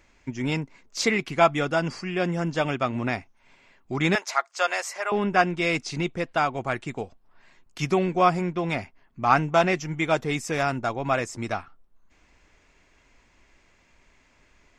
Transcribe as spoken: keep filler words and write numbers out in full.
중인 칠 기갑여단 훈련 현장을 방문해 우리는 작전의 새로운 단계에 진입했다고 밝히고 기동과 행동에 만반의 준비가 돼 있어야 한다고 말했습니다.